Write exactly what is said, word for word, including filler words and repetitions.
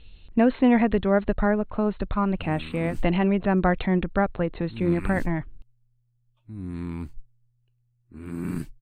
No sooner had the door of the parlor closed upon the cashier than Henry Dunbar turned abruptly to his junior partner. Hmm. Hmm.